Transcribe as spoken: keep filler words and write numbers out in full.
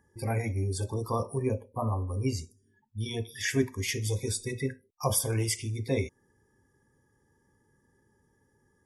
Трагедію закликала уряд пана Албанізі діяти швидко, щоб захистити австралійських дітей.